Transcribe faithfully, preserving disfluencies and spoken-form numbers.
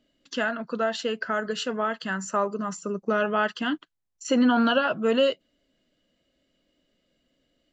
o kadar şey kargaşa varken, salgın hastalıklar varken senin onlara böyle